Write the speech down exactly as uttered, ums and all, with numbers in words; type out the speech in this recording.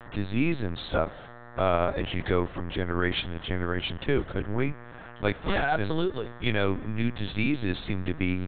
disease and stuff uh, as you go from generation to generation too, couldn't we? Like, for yeah, instance, absolutely. You know, new diseases seem to be